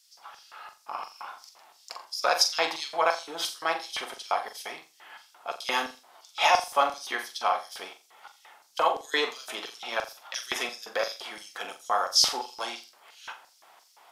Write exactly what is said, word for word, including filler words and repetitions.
Uh, so that's an idea of what I use for my nature photography. Again, have fun with your photography. Don't worry about if you don't have everything in the bag here. You can acquire it slowly.